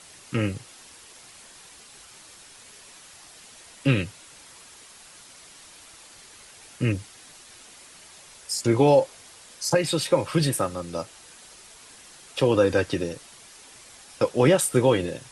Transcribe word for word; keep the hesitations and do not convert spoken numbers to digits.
うん。うん。うん。すご。最初しかも富士山なんだ。兄弟だけで。親すごいね。